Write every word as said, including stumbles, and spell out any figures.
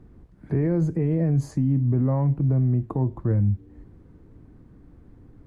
Layers A and C belong to the Micoquien.